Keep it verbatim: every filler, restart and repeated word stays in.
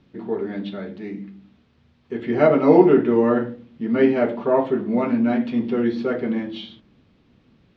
quarter inch I D. If you have an older door, you may have Crawford one and nineteen thirty-second inch